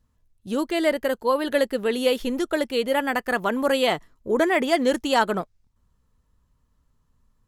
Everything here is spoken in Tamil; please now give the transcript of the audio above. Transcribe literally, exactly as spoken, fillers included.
யுகேல இருக்கற கோவில்களுக்கு வெளியே ஹிந்துக்களுக்கு எதிரா நடக்கற வன்முறைய உடனடியா நிறுத்தியாகணும்.